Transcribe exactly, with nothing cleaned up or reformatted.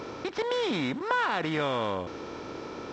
It's me, Mario!